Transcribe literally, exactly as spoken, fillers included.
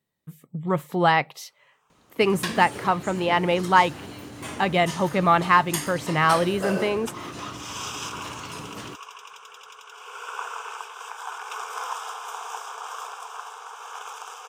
reflect things that come from the anime, like, again, Pokemon having personalities and things.